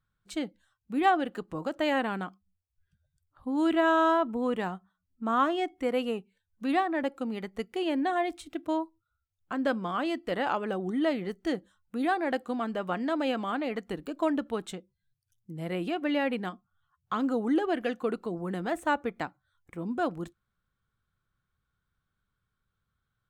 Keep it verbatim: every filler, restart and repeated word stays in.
விழாவிற்கு போக தயாரானான். ஹூரா பூரா, மாயத்திரையே, விழா நடக்கும் இடத்துக்கு என்ன அழைச்சிட்டு போ. அந்த மாயத்திரை அவளை உள்ள இழுத்து விழா நடக்கும் அந்த வண்ணமயமான இடத்திற்கு கொண்டு போச்சு. நிறைய விளையாடினான். அங்கு உள்ளவர்கள் கொடுக்கும் உணவை சாப்பிட்டா. ரொம்ப உற்